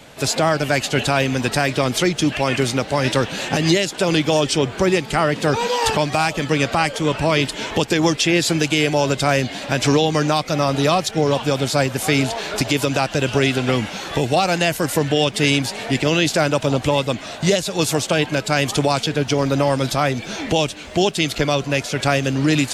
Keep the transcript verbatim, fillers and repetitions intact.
The start of extra time and they tagged on three two-pointers and a pointer, and yes, Donegal showed brilliant character to come back and bring it back to a point, but they were chasing the game all the time, and Tyrone were knocking on the odd score up the other side of the field to give them that bit of breathing room. But what an effort from both teams. You can only stand up and applaud them. Yes, it was frustrating at times to watch it during the normal time, but both teams came out in extra time and really